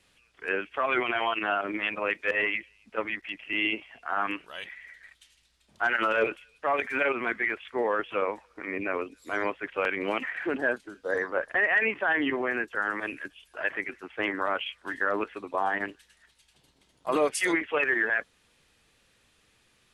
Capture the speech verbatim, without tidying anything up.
it was probably when I won uh, Mandalay Bay W P T. Um, right. I don't know. That was probably because that was my biggest score. So I mean, that was my most exciting one. I would have to say. But any time you win a tournament, it's I think it's the same rush, regardless of the buy-in. Although a few weeks later, you're happy.